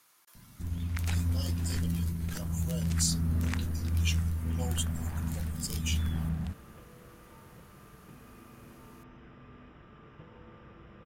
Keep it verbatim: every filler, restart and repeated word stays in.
They might eventually become friends, but the initial close book conversation.